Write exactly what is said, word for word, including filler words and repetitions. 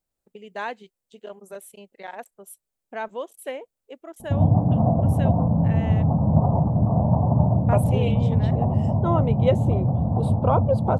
habilidade, digamos assim, entre aspas, para você e para o seu, pro seu é, paciente, né? Não, amiga, e assim, os próprios pacientes